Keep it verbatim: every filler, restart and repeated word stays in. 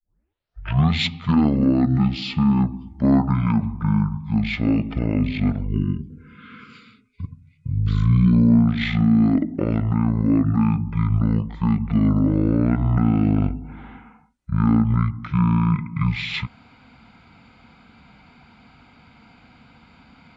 Risqueu से बड़ी update के साथ हाजिर हूँ। व्यूअर्स, आने वाले दिनों के दौरान यानी कि इस